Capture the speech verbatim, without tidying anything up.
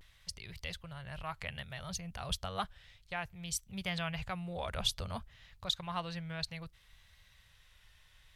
yhteiskunnallinen rakenne meillä on siinä taustalla ja että mis, miten se on ehkä muodostunut, koska mä halusin myös niinku